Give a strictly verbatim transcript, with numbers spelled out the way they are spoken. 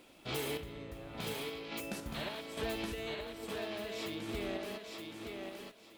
And that's the day where she can, she can.